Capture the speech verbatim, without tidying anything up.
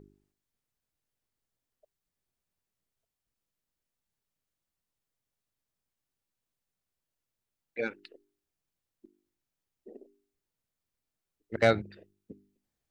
بجد. بجد.